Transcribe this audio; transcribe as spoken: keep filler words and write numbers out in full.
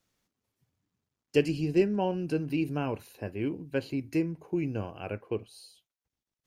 Dydy hi ddim ond yn ddydd Mawrth heddiw, felly dim cwyno ar y cwrs.